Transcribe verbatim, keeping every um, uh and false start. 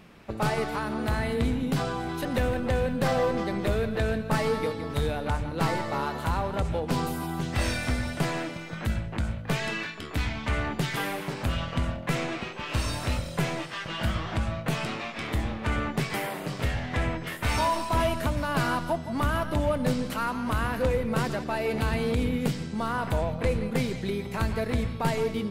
ไปทางไหนฉันเดินเดินเดินยังเดินเดินไปหยดเหงื่อหลั่งไหลฝ่าเท้าระบมมองไปข้างหน้าพบม้าตัวหนึ่งถามม้าเฮ้ยม้าจะไปไหนม้าบอกเร่งรีบหลีกทางจะรีบไปดิน